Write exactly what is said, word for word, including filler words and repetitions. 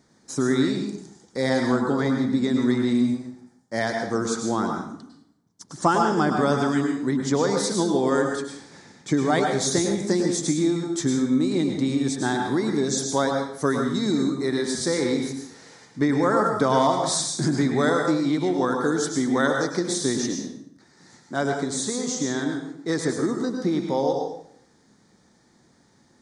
three, and we're going to begin reading at verse one. Finally, my brethren, rejoice in the Lord. To write the same things to you, to me indeed is not grievous, but for you it is safe. Beware of dogs, beware of the evil workers, beware of the concision. Now, the concision is a group of people